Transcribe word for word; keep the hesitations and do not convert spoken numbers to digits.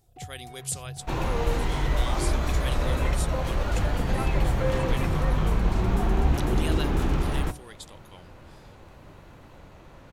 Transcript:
trading websites, trading levels, the other